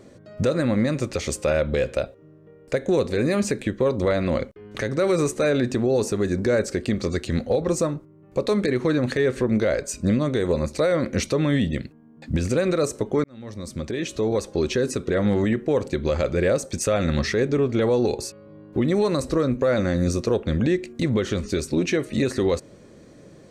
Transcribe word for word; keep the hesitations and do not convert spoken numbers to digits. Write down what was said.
В данный момент это шестая бета. Так вот, вернемся к Viewport два ноль. Когда вы застайлите волосы в Edit Guides каким-то таким образом, потом переходим в Hair from Guides, немного его настраиваем, и что мы видим? Без рендера спокойно можно смотреть, что у вас получается прямо в Viewport, благодаря специальному шейдеру для волос. У него настроен правильный анизотропный блик, и в большинстве случаев, если у вас